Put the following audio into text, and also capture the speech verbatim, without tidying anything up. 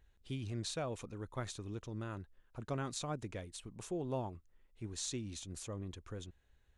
He himself, at the request of the little man, had gone outside the gates, but before long he was seized and thrown into prison.